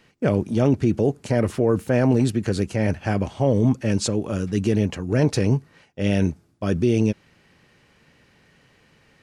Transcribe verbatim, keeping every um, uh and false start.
You know, young people can't afford families because they can't have a home, and so uh, they get into renting, and by being